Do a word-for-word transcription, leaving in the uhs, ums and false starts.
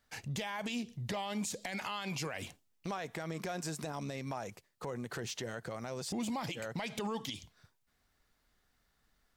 Gabby, Guns, and Andre. Mike. I mean, Guns is now named Mike, according to Chris Jericho. And I listen. Who's Mike? Jericho. Mike the Rookie.